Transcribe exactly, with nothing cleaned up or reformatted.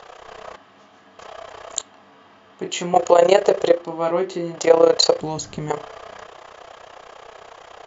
почему планеты при повороте не делаются плоскими?